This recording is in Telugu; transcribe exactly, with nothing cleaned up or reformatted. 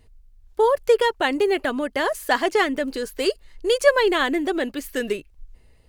పూర్తిగా పండిన టమోటా సహజ అందం చూస్తే నిజమైన ఆనందం అనిపిస్తుంది.